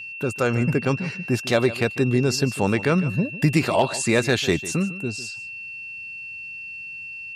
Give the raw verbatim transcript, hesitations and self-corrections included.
das da im Hintergrund, das glaube ich gehört den Wiener Symphonikern, mhm. die dich auch sehr, sehr schätzen. Das